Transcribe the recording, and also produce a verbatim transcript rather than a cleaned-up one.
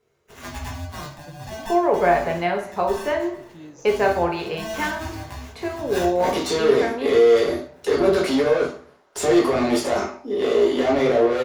Choreograph the nails Poulsen. It's a forty-eight count, two wall intermediate. Te cuento que yo soy economista y ya me gradué.